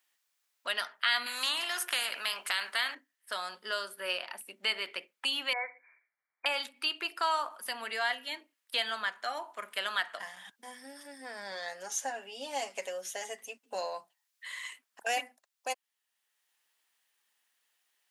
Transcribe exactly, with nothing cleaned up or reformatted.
Bueno, a mí los que me encantan son los de así de detectives. El típico, se murió alguien, ¿quién lo mató? ¿Por qué lo mató? Ah, no sabía que te gustaba ese tipo. A ver,